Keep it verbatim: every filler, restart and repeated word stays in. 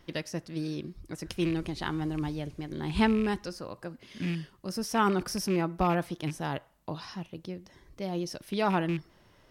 också att vi, alltså kvinnor kanske använder de här hjälpmedlen i hemmet och så. Och, mm. och så sa han också som jag bara fick en så här, åh herregud, det är ju så. För jag har en,